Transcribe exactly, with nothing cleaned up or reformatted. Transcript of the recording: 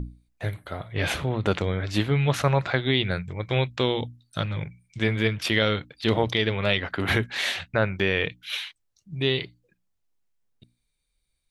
なんか、いや、そうだと思います。自分もその類なんで、もともと、あの、全然違う、情報系でもない学部なんで、で、